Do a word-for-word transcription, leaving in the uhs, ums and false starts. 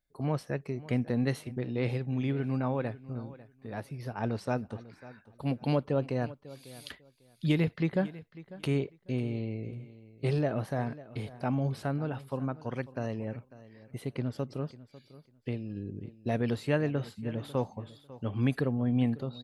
¿Cómo sea que, que entendés si ve- lees un libro en una hora? No, te- así a los saltos. ¿Cómo, cómo te va a quedar? Y él explica que eh, es la, o sea, estamos usando la forma correcta de leer. Dice que nosotros, el- la velocidad de los, de los ojos, los micromovimientos,